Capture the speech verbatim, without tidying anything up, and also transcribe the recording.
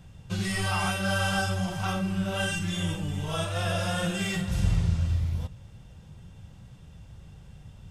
على محمد وآله